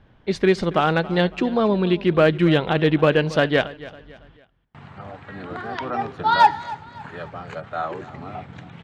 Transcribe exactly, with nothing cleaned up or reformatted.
Istri serta anaknya cuma memiliki baju yang ada di badan saja. Oh, penyebabnya kurang jelas. Ya Pak, nggak tahu cuma